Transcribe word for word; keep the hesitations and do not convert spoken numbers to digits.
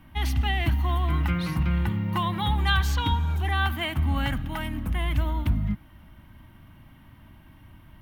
Espejos como una sombra de cuerpo entero.